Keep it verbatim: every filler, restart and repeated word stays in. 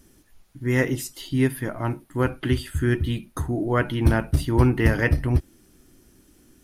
Wer ist hier verantwortlich für die Koordination der Rettung?